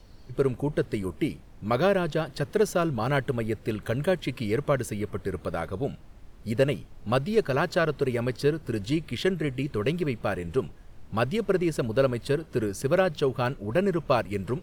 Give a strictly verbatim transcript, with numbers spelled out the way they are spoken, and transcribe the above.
பெரும் கூட்டத்தையொட்டி மகாராஜா சத்ரசால் மாநாட்டு மையத்தில் கண்காட்சிக்கு ஏற்பாடு செய்யப்பட்டிருப்பதாகவும், இதனை மத்திய கலாச்சாரத்துறை அமைச்சர் திரு ஜி கிஷன் ரெட்டி தொடங்கி வைப்பார் என்றும், மத்திய பிரதேச முதலமைச்சர் திரு சிவராஜ் சௌகான் உடனிருப்பார் என்றும்